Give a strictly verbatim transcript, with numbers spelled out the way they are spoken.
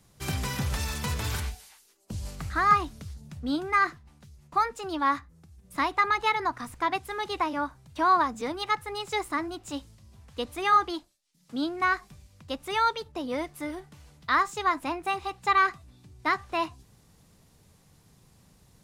はい、みんな、こんちには埼玉ギャルの春日部つむぎだよ。今日はじゅうにがつにじゅうさんにち、月曜日。みんな、月曜日って憂鬱？あーしは全然へっちゃら。だって、